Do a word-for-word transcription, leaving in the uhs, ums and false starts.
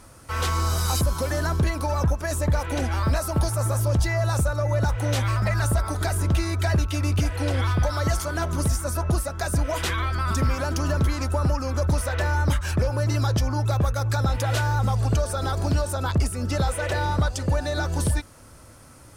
Asokolela pingo akopese kaku nazo nkosa sasochela salowela ku ena sakukasi kalikilikiku koma yeso napusisa zokuza kazi wa timila ntuja mpili kwa mulungu kusadama lomwe di machuluka paka kalantalama kutosa na kunyosa na izi njila za dama tikwenela kusi